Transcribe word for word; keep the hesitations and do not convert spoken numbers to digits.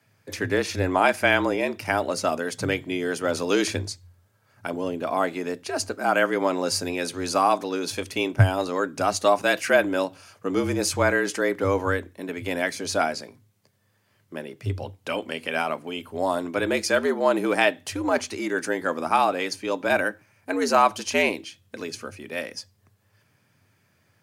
a tradition in my family and countless others to make New Year's resolutions. I'm willing to argue that just about everyone listening is resolved to lose fifteen pounds or dust off that treadmill, removing the sweaters draped over it, and to begin exercising. Many people don't make it out of week one, but it makes everyone who had too much to eat or drink over the holidays feel better and resolve to change, at least for a few days.